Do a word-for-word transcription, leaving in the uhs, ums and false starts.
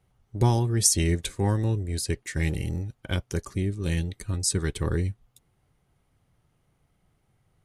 Ball received formal music training at the Cleveland Conservatory.